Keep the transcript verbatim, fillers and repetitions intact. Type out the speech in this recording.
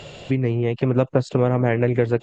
भी नहीं है कि मतलब कस्टमर हम हैंडल कर सकते